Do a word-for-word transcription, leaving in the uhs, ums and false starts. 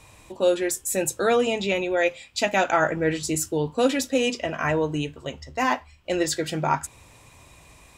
closures since early in January, check out our emergency school closures page, and I will leave the link to that in the description box.